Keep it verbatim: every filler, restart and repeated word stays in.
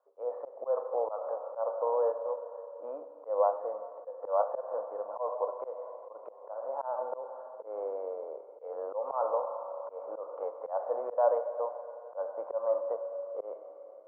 ese cuerpo va a captar todo eso y te va a, sentir, te va a hacer sentir mejor. ¿Por qué? Porque estás dejando eh, lo malo, que es lo que te hace liberar esto, prácticamente eh,